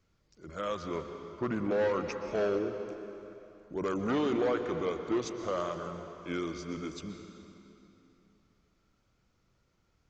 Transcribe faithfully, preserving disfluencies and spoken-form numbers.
It has a pretty large pole. What I really like about this pattern is that it's